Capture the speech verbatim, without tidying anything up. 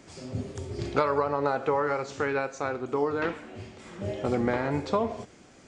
Got to run on that door, got to spray that side of the door there. Another mantle.